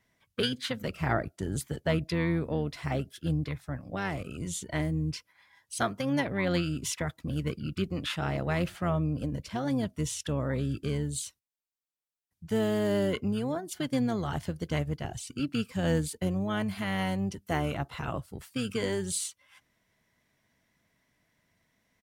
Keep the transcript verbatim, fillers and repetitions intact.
each of the characters that they do all take in different ways. And something that really struck me that you didn't shy away from in the telling of this story is the nuance within the life of the Devadasi, because on one hand, they are powerful figures.